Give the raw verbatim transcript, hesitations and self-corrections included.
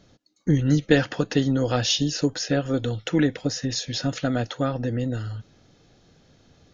Une hyperprotéinorachie s'observe dans tous les processus inflammatoires des méninges.